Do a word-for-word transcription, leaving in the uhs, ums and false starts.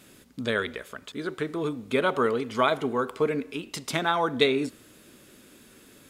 Very different. These are people who get up early, drive to work, put in eight to ten hour days.